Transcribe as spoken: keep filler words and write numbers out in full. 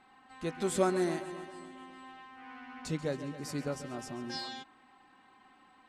कि तुसाने ठीक है जी किसी का सुना सा